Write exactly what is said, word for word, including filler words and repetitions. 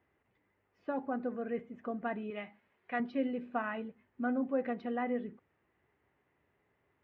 So quanto vorresti scomparire, cancelli il file, ma non puoi cancellare il ricordo.